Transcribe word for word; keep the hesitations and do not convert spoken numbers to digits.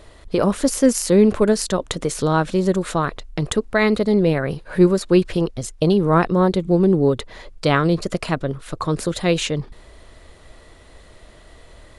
The officers soon put a stop to this lively little fight and took Brandon and Mary, who was weeping as any right-minded woman would, down into the cabin for consultation.